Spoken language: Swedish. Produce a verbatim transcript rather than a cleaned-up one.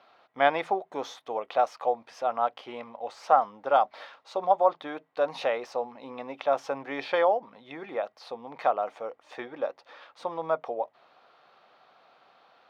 Men i fokus står klasskompisarna Kim och Sandra som har valt ut en tjej som ingen i klassen bryr sig om, Juliet, som de kallar för Fulet, som de är på.